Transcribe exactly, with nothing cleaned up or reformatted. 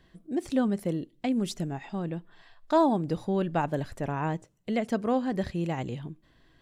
مثله مثل أي مجتمع حوله قاوم دخول بعض الاختراعات اللي اعتبروها دخيلة عليهم.